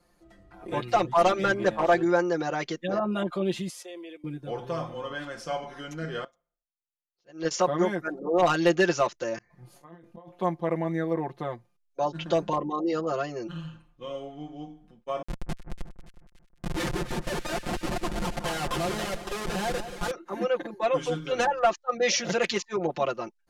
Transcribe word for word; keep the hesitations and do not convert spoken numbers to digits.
Ortam param bende, para güvende, merak etme. Yalandan konuş, hiç sevmiyorum bunu da. Ortam ona benim hesabımı gönder ya. Senin hesap Samet. Yok, ben onu hallederiz haftaya. Samet bal tutan parmağını yalar ortam. Bal tutan parmağını yalar aynen. bu bu bu, bu par Amına koyayım, bana soktuğun her laftan beş yüz lira kesiyorum o paradan.